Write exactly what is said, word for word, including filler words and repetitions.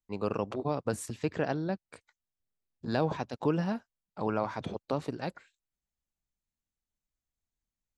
نجربوها، بس الفكرة قالك لو هتاكلها او لو هتحطها في الاكل